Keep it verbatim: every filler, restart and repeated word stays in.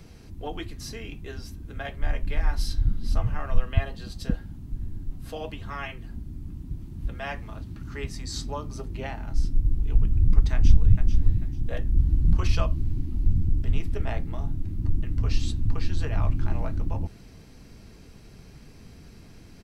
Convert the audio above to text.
what we can see is the magmatic gas somehow or another manages to fall behind the magma, creates these slugs of gas, it would potentially, potentially that push up beneath the magma and push, pushes it out kind of like a bubble.